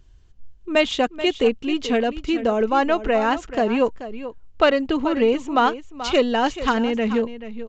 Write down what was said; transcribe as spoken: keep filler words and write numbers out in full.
મેં શક્ય તેટલી ઝડપથી દોડવાનો પ્રયાસ કર્યો, પરંતુ હું રેસમાં છેલ્લા સ્થાને રહ્યો.